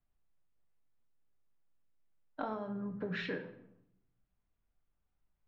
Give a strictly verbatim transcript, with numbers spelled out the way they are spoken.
嗯，不是。